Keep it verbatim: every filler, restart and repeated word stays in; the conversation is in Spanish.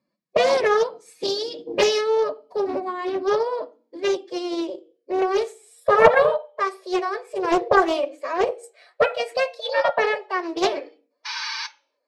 pero sí veo como algo de que no es solo pasión, sino el poder, ¿sabes? Porque es que aquí no lo pagan tan bien.